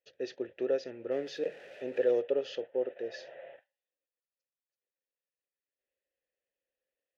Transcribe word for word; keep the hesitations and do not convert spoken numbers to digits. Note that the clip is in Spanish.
esculturas en bronce, entre otros soportes.